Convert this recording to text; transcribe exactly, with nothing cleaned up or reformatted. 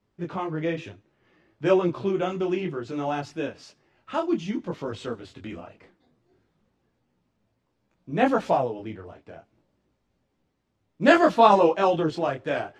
the congregation. They'll include unbelievers, and they'll ask this: how would you prefer service to be like? Never follow a leader like that. Never follow elders like that.